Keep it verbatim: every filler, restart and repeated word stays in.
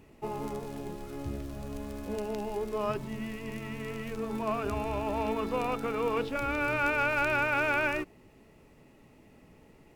В моем заключении